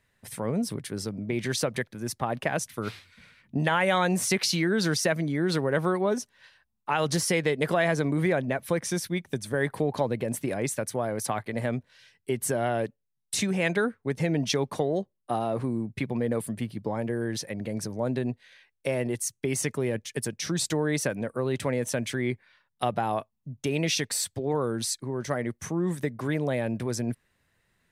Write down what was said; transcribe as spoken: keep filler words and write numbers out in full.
of Thrones, which was a major subject of this podcast for nigh on six years or seven years or whatever it was. I'll just say that Nikolai has a movie on Netflix this week that's very cool called Against the Ice. That's why I was talking to him. It's a two-hander with him and Joe Cole, uh, who people may know from Peaky Blinders and Gangs of London. And it's basically a it's a true story set in the early twentieth century about Danish explorers who were trying to prove that Greenland was in